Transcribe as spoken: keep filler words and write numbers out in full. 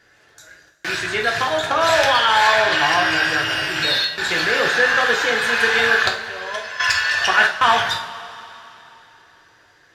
第十节的抛投，哇哦，好，那这样打进球，并且没有身高的限制，这边的传球，罚好。